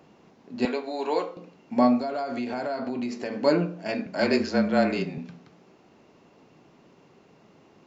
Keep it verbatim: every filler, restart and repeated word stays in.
Jelebu Road, Mangala Vihara Buddhist Temple, and Alexandra Lane.